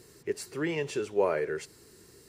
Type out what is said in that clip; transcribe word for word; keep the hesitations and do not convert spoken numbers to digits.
It's three inches wide or